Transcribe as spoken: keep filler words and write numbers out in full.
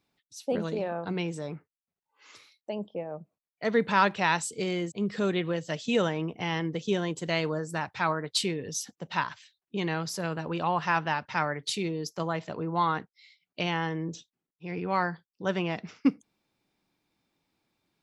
It's Thank really you. amazing. Thank you. Every podcast is encoded with a healing, and the healing today was that power to choose the path, you know, so that we all have that power to choose the life that we want. And here you are living it.